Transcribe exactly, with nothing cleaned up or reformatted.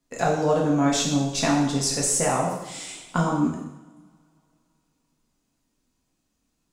a lot of emotional challenges herself. Um,